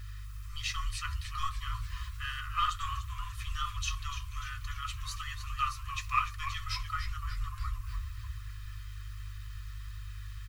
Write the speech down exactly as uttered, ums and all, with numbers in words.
miesiącach, tygodniach, aż do, do finału, czy do tego, aż powstaje ten las, bądź park, będziemy szukali na pewno